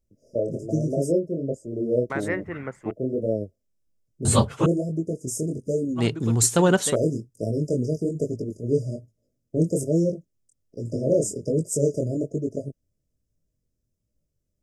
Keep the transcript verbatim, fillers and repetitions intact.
طيب ما زالت المسؤوليات ما زالت المسؤوليات وكل ده بالظبط. كل الواحد بيبقى في السن بتاعي المستوى نفسه عالي. يعني انت المشاكل اللي انت كنت بتواجهها وانت صغير انت خلاص، انت وانت صغير كان همك كله تروح